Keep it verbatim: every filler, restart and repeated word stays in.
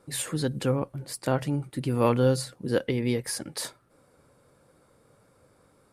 He threw that door and starting to give orders with a heavy accent.